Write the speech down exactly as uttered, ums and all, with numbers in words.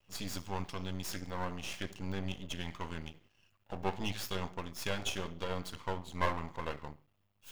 z włączonymi sygnałami świetlnymi i dźwiękowymi. Obok nich stoją policjanci oddający hołd zmarłym kolegom.